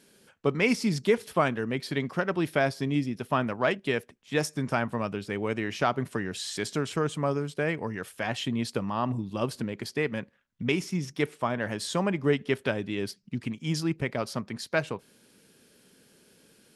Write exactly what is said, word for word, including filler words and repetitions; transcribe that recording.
But Macy's Gift Finder makes it incredibly fast and easy to find the right gift just in time for Mother's Day. Whether you're shopping for your sister's first Mother's Day or your fashionista mom who loves to make a statement, Macy's Gift Finder has so many great gift ideas, you can easily pick out something special.